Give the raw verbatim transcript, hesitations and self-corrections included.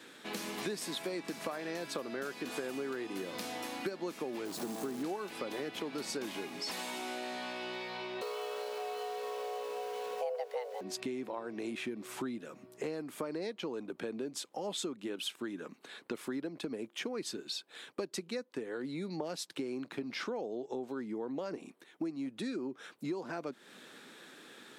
This is Faith and Finance on American Family Radio. Biblical wisdom for your financial decisions. Independence gave our nation freedom, and financial independence also gives freedom, the freedom to make choices. But to get there, you must gain control over your money. When you do, you'll have a